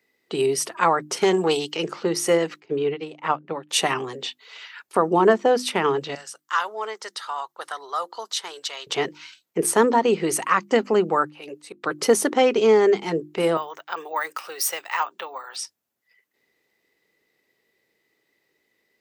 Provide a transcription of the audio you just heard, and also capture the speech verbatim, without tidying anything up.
introduced our ten-week inclusive community outdoor challenge. For one of those challenges, I wanted to talk with a local change agent and somebody who's actively working to participate in and build a more inclusive outdoors.